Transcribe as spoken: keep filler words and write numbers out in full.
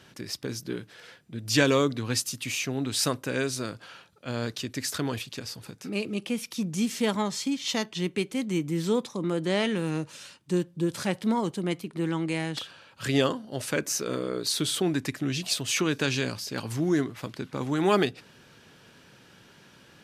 Cette espèce de, de dialogue, de restitution, de synthèse euh, qui est extrêmement efficace en fait. Mais, mais qu'est-ce qui différencie ChatGPT des, des autres modèles de, de traitement automatique de langage ? Rien, en fait. Euh, ce sont des technologies qui sont sur étagère. C'est-à-dire vous, et, enfin peut-être pas vous et moi, mais